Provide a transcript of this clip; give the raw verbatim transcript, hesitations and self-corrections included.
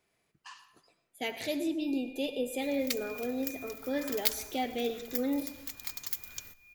Sa crédibilité est sérieusement remise en cause lorsqu'Abel Koontz